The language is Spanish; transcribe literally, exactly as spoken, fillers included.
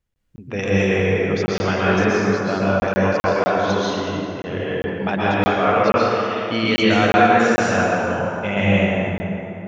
de los animales, nos gustan perros, gatos y eh, varios pájaros y está la necesidad, ¿no? en